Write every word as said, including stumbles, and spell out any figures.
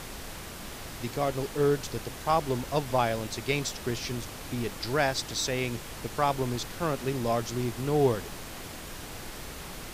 The Cardinal urged that the problem of violence against Christians be addressed, saying the problem is currently largely ignored.